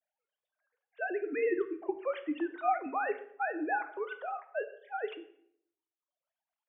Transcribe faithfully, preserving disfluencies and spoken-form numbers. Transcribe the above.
Seine Gemälde und Kupferstiche tragen meist einen Merkur-Stab als Zeichen.